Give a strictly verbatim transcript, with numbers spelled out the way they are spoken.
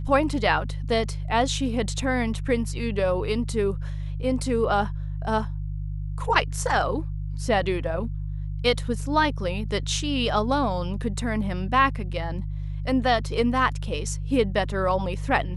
pointed out that as she had turned Prince Udo into, into a, a... Quite so, said Udo. It was likely that she alone could turn him back again, and that in that case he had better only threaten